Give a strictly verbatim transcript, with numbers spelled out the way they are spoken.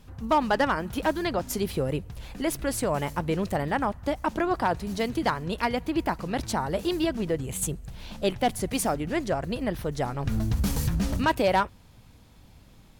Bomba davanti ad un negozio di fiori. L'esplosione, avvenuta nella notte, ha provocato ingenti danni alle attività commerciali in via Guido Dirsi. È il terzo episodio in due giorni nel Foggiano. Matera.